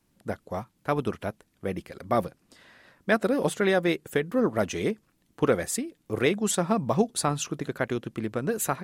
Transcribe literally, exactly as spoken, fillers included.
දක්වා තවදුරටත් වැඩි කළ බව. මේ අතර ඔස්ට්‍රේලියාවේ ෆෙඩරල් රජයේ පුරවැසි රේගු සහ බහු සංස්කෘතික කටයුතු පිළිබඳ